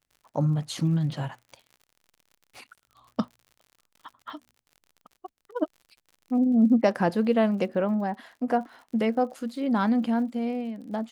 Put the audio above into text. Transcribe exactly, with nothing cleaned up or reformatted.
엄마 죽는 줄 알았대. 음 그러니까 가족이라는 게 그런 거야. 그러니까 내가 굳이 나는 걔한테 나중에